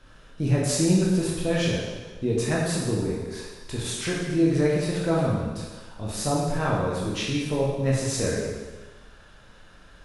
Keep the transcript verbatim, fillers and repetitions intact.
He had seen with displeasure the attempts of the Whigs to strip the executive government of some powers which he thought necessary.